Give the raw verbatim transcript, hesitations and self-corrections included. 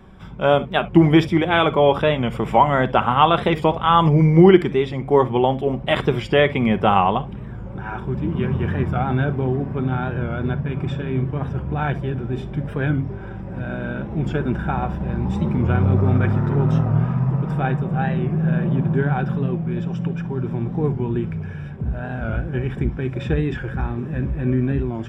Uh, ja, toen wisten jullie eigenlijk al geen vervanger te halen. Geeft dat aan hoe moeilijk het is in Korfbeland om echte versterkingen te halen? Nou goed, je, je geeft aan, hè, beroepen naar, uh, naar P K C, een prachtig plaatje. Dat is natuurlijk voor hem uh, ontzettend gaaf. En stiekem zijn we ook wel een beetje trots op het feit dat hij uh, hier de deur uitgelopen is als topscorer van de Korfbal League. Uh, richting P K C is gegaan en, en nu Nederlands